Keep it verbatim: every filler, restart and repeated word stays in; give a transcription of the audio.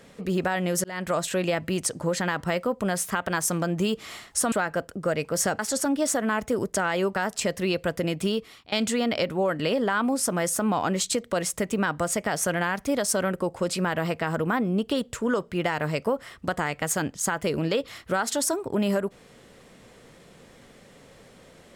बिहिबार न्युजिल्यान्ड र अस्ट्रेलिया बीच घोषणा भएको पुनर्स्थापना सम्बन्धी स्वागत गरेको छ। राष्ट्रसङ्घीय शरणार्थी उच्च आयोगका क्षेत्रीय प्रतिनिधि एन्ड्रियन एडवर्डले लामो समयसम्म अनिश्चित परिस्थितिमा बसेका शरणार्थी र शरणको खोजीमा रहेकाहरूमा निकै ठूलो पीड़ा रहेको बताएका छन्। साथै उनले राष्ट्रसङ्घ उनीहरू